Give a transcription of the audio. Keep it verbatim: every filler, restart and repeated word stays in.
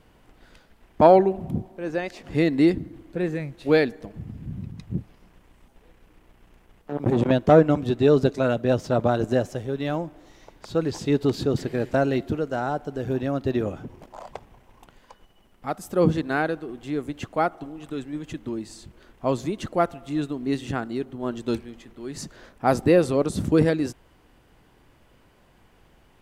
Paulo. Presente. Renê. Presente. Wellington. Regimental, em nome de Deus, declaro abertos os trabalhos desta reunião. Solicito ao senhor secretário a leitura da ata da reunião anterior. Ata extraordinária do dia vinte e quatro de um de dois mil e vinte e dois. Aos vinte e quatro dias do mês de janeiro do ano de dois mil e vinte e dois, às dez horas, foi realizada